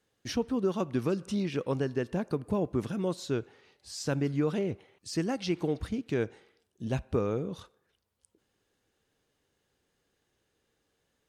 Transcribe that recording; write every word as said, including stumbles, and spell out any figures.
champion d'Europe de voltige en aile delta, comme quoi on peut vraiment se, s'améliorer. C'est là que j'ai compris que la peur